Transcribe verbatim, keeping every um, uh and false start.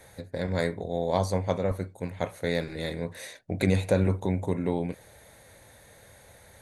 فاهم، هيبقوا أعظم حضارة في الكون حرفيا يعني. ممكن يحتلوا الكون كله.